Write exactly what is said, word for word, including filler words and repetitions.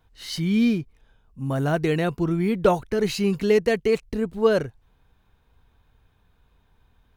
शी! मला देण्यापूर्वी डॉक्टर शिंकले त्या टेस्ट स्ट्रीपवर.